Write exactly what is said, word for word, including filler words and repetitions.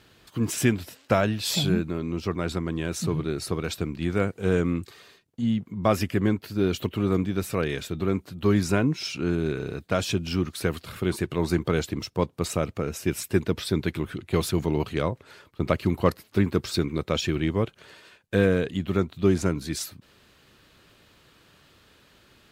conhecendo detalhes no, nos jornais da manhã sobre, sobre esta medida. Um, E, basicamente, a estrutura da medida será esta. Durante dois anos, a taxa de juros que serve de referência para os empréstimos pode passar para ser setenta por cento daquilo que é o seu valor real. Portanto, há aqui um corte de trinta por cento na taxa Euribor. E durante dois anos isso